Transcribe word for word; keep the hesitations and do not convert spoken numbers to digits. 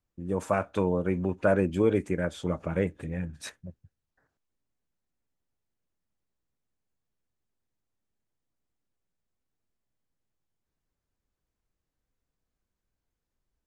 Gli ho fatto ributtare giù e ritirare sulla parete. eh.